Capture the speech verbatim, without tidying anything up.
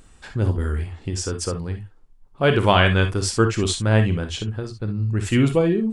Milbury, he said suddenly, I divine that this virtuous man you mention has been refused by you?